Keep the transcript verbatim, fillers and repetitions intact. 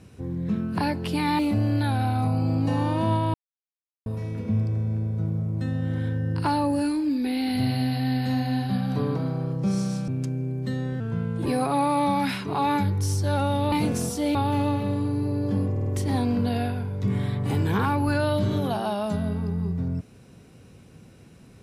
I can't no more. I will miss your heart so tender, and I will love